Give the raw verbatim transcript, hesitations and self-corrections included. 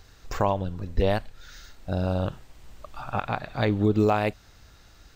problem with that. Uh, I, I would like